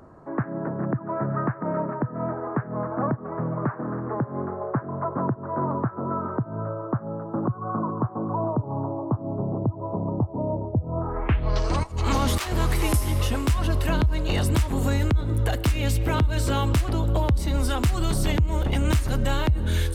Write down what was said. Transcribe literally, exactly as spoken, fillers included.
Можливо, квітень, чи може травень, я знову винна. Такі є справи, забуду осінь, забуду зиму і не згадаю